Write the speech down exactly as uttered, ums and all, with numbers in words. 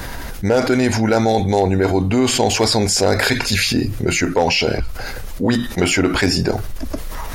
Maintenez-vous l'amendement numéro deux cent soixante-cinq rectifié, monsieur Pancher ? Oui, monsieur le président.